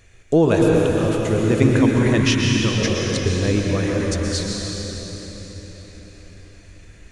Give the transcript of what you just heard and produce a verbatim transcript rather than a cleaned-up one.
All effort after a living comprehension of the doctrine has been made by heretics.